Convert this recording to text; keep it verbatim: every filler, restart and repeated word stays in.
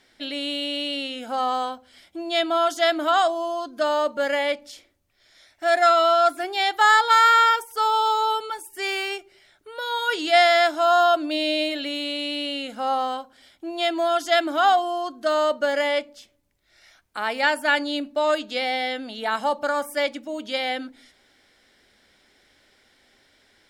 Lího, nemôžem ho udobreť. Rozhnevala som si mojeho milýho, nemôžem ho udobreť. A ja za ním pôjdem, ja ho proseť budem.